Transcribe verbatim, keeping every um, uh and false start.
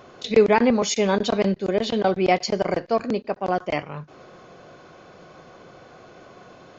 Viuran emocionants aventures en el viatge de retorn i cap a la Terra.